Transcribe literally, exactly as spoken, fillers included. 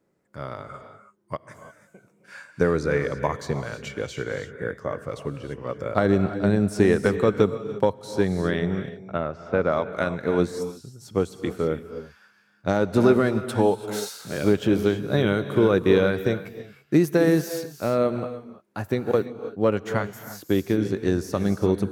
Uh, well, there was a, a boxing match yesterday here at Cloudfest. What did you think about that? I didn't. I didn't see it. They've got the boxing ring uh, set up, and it was supposed to be for uh, delivering talks, yeah. which is a you know cool idea. I think these days, um, I think what what attracts speakers is something cool to